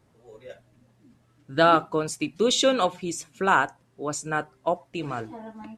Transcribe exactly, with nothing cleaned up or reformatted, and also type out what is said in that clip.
The constitution of his flat was not optimal.